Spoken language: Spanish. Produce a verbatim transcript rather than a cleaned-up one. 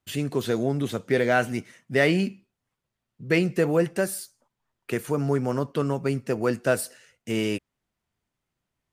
cinco segundos a Pierre Gasly. De ahí, veinte vueltas, que fue muy monótono, veinte vueltas eh,